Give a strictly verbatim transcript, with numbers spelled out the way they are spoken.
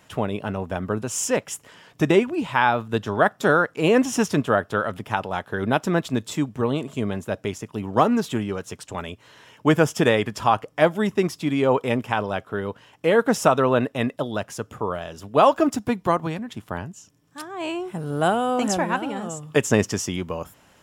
twenty on November the sixth. Today we have the director and assistant director of the Cadillac Crew, not to mention the two brilliant humans that basically run the studio at six twenty, with us today to talk everything studio and Cadillac Crew, Erica Sutherland and Alexa Perez. Welcome to Big Broadway Energy, friends. Hi. Hello. Thanks hello. for having us. It's nice to see you both.